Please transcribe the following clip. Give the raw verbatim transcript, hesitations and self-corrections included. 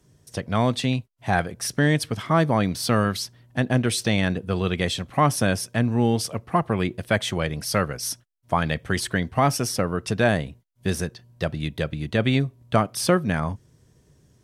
technology, have experience with high-volume serves, and understand the litigation process and rules of properly effectuating service. Find a pre-screened process server today. Visit w w w dot serve now